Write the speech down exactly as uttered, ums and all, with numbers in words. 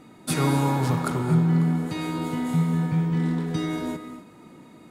Все вокруг